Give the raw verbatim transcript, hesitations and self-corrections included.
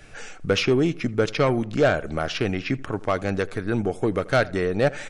بە شێوەیەکی بەرچاو و دیار ماشێنێکی پروپاگەندەکردن بۆ خۆی بەکاردێنێ